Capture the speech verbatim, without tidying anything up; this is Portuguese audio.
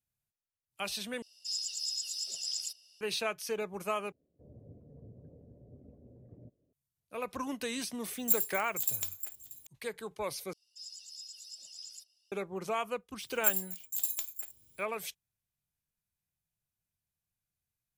Achas mesmo que deixar de ser abordada? Ela pergunta isso no fim da carta. O que é que eu posso fazer? Ser abordada por estranhos. Ela